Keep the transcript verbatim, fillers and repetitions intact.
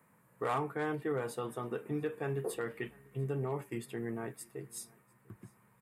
Brown currently wrestles on the independent circuit in the Northeastern United States.